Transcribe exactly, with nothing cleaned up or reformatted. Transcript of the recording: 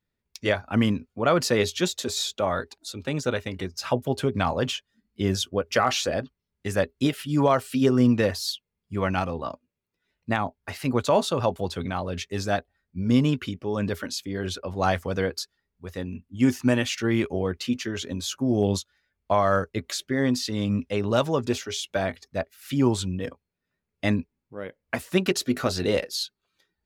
Yeah, I mean, what I would say is just to start, some things that I think it's helpful to acknowledge is what Josh said, is that if you are feeling this, you are not alone. Now, I think what's also helpful to acknowledge is that many people in different spheres of life, whether it's within youth ministry or teachers in schools, are experiencing a level of disrespect that feels new. And right. I think it's because it is.